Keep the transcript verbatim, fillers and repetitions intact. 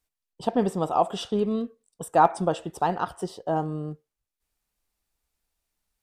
ich habe mir ein bisschen was aufgeschrieben. Es gab zum Beispiel zweiundachtzig ähm,